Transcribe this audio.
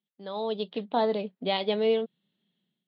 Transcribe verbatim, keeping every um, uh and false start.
No, oye, qué padre. Ya ya me dieron